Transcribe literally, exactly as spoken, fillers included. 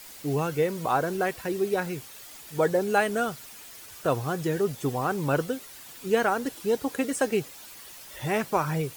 उहा गेम ॿारनि लाइ ठाही वई आहे, वॾनि लाइ न। तव्हां जहिड़ो जुवान मर्द इहा रांदि कीअं थो खेॾे सघे? हैफ़ आहे।